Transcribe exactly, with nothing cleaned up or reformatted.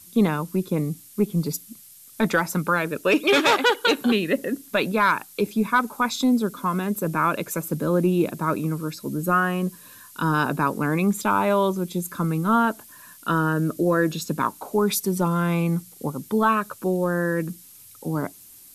you know, we can we can just address them privately if needed. But yeah, if you have questions or comments about accessibility, about universal design, uh, about learning styles, which is coming up, um, or just about course design or Blackboard or